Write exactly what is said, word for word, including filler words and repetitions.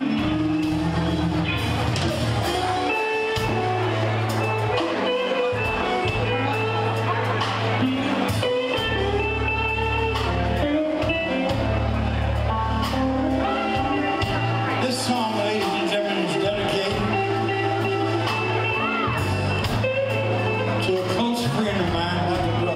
To a close friend of mine, Michael